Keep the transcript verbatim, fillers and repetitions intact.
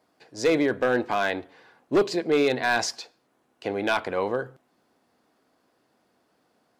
Xavier Bernpine looked at me and asked, "Can we knock it over?"